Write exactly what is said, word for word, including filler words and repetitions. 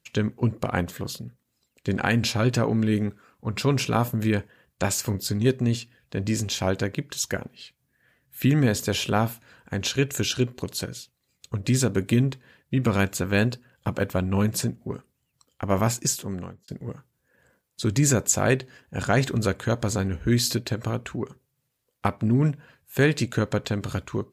stimmen und beeinflussen. Den einen Schalter umlegen und schon schlafen wir, das funktioniert nicht, denn diesen Schalter gibt es gar nicht. Vielmehr ist der Schlaf ein Schritt-für-Schritt-Prozess. Und dieser beginnt, wie bereits erwähnt, ab etwa neunzehn Uhr. Aber was ist um neunzehn Uhr? Zu dieser Zeit erreicht unser Körper seine höchste Temperatur. Ab nun fällt die Körpertemperatur